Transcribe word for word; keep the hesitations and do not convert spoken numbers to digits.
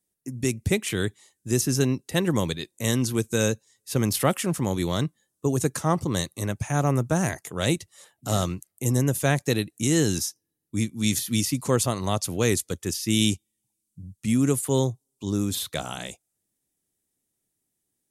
big picture, this is a tender moment. It ends with the, some instruction from Obi-Wan, but with a compliment and a pat on the back, right? Um, and then the fact that it is, we we we see Coruscant in lots of ways, but to see beautiful blue sky